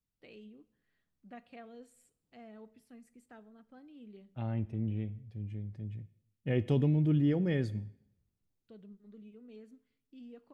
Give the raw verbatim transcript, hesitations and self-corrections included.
sorteio daquelas é, opções que estavam na planilha. Ah, entendi, entendi, entendi. E aí todo mundo lia o mesmo? Todo mundo lia o mesmo e ia